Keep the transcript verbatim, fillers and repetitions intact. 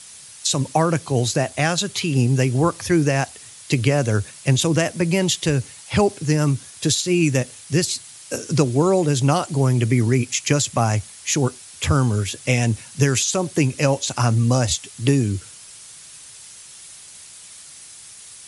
some articles that as a team, they work through that together. And so that begins to help them to see that this, uh, the world is not going to be reached just by short-termers, and there's something else I must do.